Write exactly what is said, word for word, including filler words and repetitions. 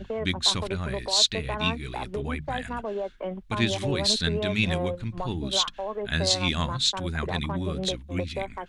Big soft eyes stared eagerly at the white man, but his voice and demeanor were composed as he asked without any words of greeting,